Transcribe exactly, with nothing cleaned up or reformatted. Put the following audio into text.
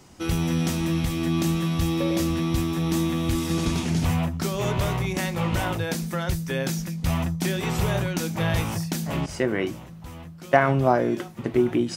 Siri, download the B B C.